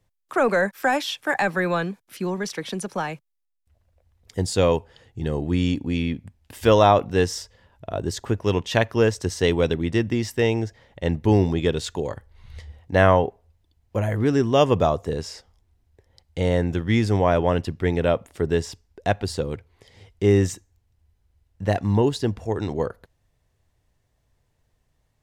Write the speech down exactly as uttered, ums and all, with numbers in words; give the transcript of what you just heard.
Kroger, fresh for everyone. Fuel restrictions apply. And so, you know, we we fill out this uh, this quick little checklist to say whether we did these things, and boom, we get a score. Now, what I really love about this, and the reason why I wanted to bring it up for this episode, is that most important work.